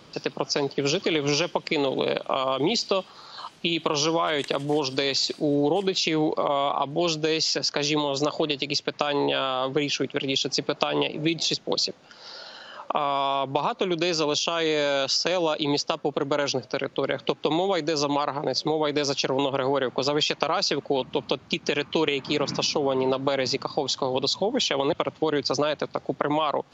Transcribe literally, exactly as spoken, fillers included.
десять відсотків жителів вже покинули місто і проживають або ж десь у родичів, або ж десь, скажімо, знаходять якісь питання, вирішують, вірніше, ці питання в інший спосіб. Багато людей залишає села і міста по прибережних територіях. Тобто мова йде за Марганець, мова йде за Червоногригорівку, за Вище-Тарасівку. Тобто ті території, які розташовані на березі Каховського водосховища, вони перетворюються, знаєте, в таку примару.